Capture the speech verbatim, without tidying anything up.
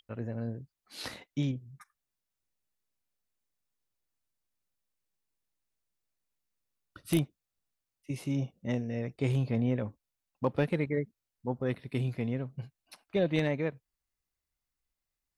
La risa graciosa. Y sí, sí, sí, el, el que es ingeniero. ¿Vos podés creer que, vos podés creer que es ingeniero? Que no tiene nada que ver.